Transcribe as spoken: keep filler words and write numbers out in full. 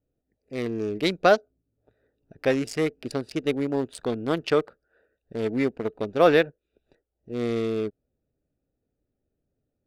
el gamepad. Acá dice que son siete Wiimotes con Nunchuk, eh, Wii Pro Controller, eh,